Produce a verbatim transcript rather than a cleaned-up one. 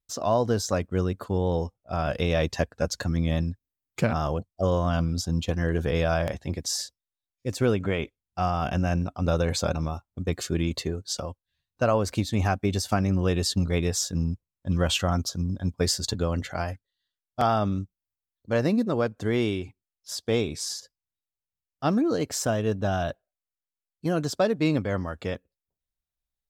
It's all this like really cool uh, A I tech that's coming in okay. uh, with L L Ms and generative A I. I think it's it's really great. Uh, and then on the other side, I'm a, a big foodie too. So that always keeps me happy, just finding the latest and greatest in, in restaurants and, and places to go and try. Um, but I think in the Web three space, I'm really excited that, you know, despite it being a bear market,